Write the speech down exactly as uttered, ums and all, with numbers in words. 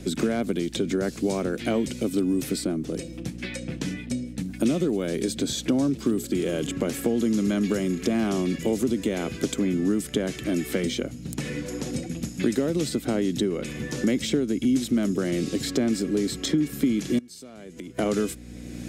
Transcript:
is gravity to direct water out of the roof assembly. Another way is to storm-proof the edge by folding the membrane down over the gap between roof deck and fascia. Regardless of how you do it, make sure the eaves membrane extends at least two feet inside the outer